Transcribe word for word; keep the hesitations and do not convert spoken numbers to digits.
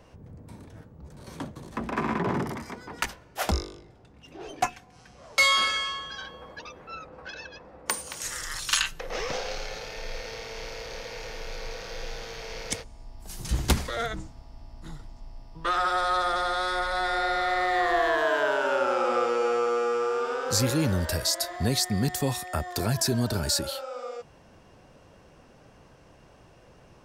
Sirenentest. Nächsten Mittwoch ab dreizehn Uhr dreißig.